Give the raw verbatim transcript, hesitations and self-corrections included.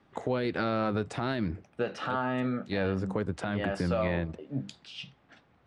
quite uh, the time. The time. Yeah, it was quite the time consuming. Yeah, so and